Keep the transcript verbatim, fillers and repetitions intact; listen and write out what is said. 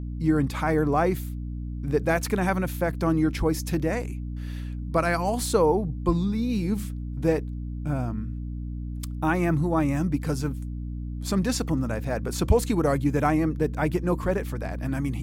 your entire life, that that's going to have an effect on your choice today. But I also believe that um, I am who I am because of some discipline that I've had. But Sapolsky would argue that I am that I get no credit for that. And I mean,